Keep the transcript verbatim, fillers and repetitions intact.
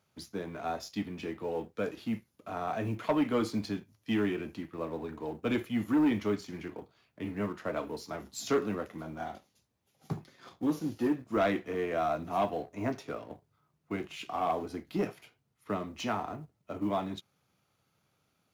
than uh, Stephen Jay Gould, but he uh, and he probably goes into theory at a deeper level than Gould. But if you've really enjoyed Stephen Jay Gould and you've never tried out Wilson, I would certainly recommend that. Wilson did write a uh, novel, Anthill, which uh, was a gift from John, uh, who on Instagram